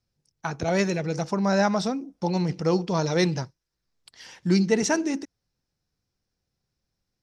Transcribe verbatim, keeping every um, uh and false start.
a través de la plataforma de Amazon, pongo mis productos a la venta. Lo interesante de este